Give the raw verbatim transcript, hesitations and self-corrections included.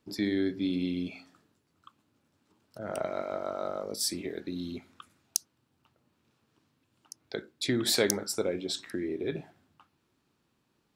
do the, uh, let's see here, the, the two segments that I just created.